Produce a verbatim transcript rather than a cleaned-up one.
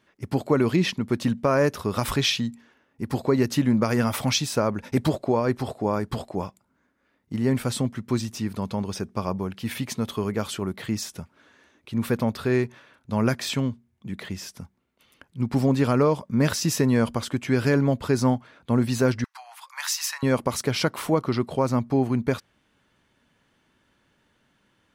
Et pourquoi le riche ne peut-il pas être rafraîchi? Et pourquoi y a-t-il une barrière infranchissable? Et pourquoi, et pourquoi, et pourquoi? Il y a une façon plus positive d'entendre cette parabole qui fixe notre regard sur le Christ, qui nous fait entrer dans l'action du Christ. Nous pouvons dire alors « Merci Seigneur parce que tu es réellement présent dans le visage du pauvre. Merci Seigneur parce qu'à chaque fois que je croise un pauvre, une personne